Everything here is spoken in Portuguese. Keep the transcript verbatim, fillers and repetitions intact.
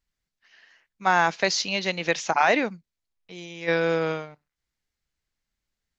uma festinha de aniversário e, ah,